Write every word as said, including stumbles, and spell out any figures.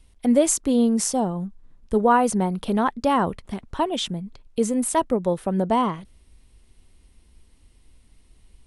And this being so, the wise men cannot doubt that punishment is inseparable from the bad.